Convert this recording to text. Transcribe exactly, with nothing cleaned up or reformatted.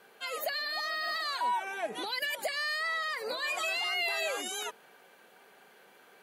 나이스!